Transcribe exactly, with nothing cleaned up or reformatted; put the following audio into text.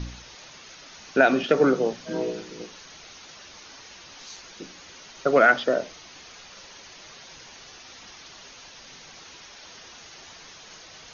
لا مش بتاكل لحوم، بتاكل أعشاب.